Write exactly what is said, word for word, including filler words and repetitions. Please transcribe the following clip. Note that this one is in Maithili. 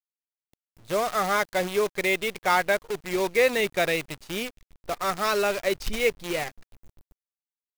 जँ अहाँ कहियो क्रेडिट कार्डक उपयोगे नहि करैत छी तँ अहाँ लग अछिये किएक?